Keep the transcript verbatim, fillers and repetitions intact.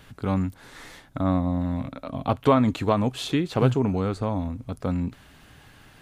그런 어, 압도하는 기관 없이 자발적으로 모여서 어떤